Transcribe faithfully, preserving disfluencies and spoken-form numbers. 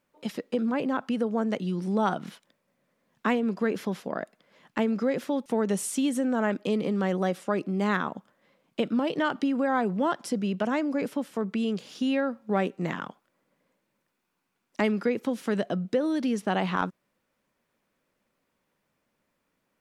if it might not be the one that you love, I am grateful for it. I am grateful for the season that I'm in in my life right now. It might not be where I want to be, but I'm grateful for being here right now. I'm grateful for the abilities that I have.